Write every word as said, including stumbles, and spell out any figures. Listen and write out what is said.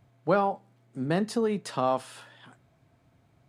Well, mentally tough.